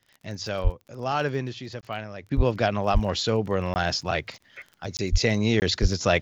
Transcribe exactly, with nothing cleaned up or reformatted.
And so a lot of industries have finally, like, people have gotten a lot more sober in the last, like, I'd say ten years, because it's like,